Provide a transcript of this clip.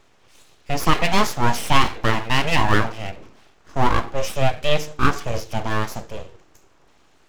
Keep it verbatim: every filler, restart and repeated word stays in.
His happiness was shared by many around him, who appreciated of his generosity.